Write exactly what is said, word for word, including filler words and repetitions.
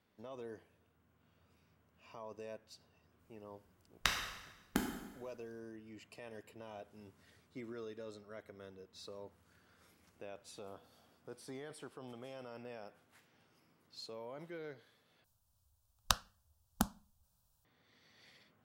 Another, how that, you know, whether you can or cannot, and he really doesn't recommend it. So that's uh, that's the answer from the man on that. So I'm gonna